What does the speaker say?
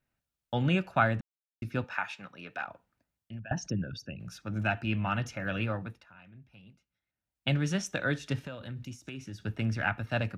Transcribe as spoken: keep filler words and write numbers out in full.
Only acquire the things you feel passionately about. Invest in those things, whether that be monetarily or with time and paint, and resist the urge to fill empty spaces with things you're apathetic about.